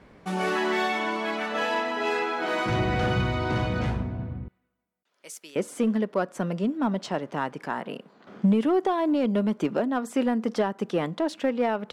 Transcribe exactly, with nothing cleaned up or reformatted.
S B S Sinhala පුවත් සමගින් මම චරිතාධිකාරී. නිරෝධායනය නොමැතිව නවසීලන්ත ජාතිකයන්ට ඕස්ට්‍රේලියාවට